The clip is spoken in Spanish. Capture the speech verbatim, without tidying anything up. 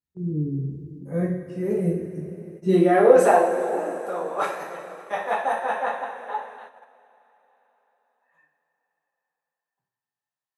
Mm, okey, llegamos al punto.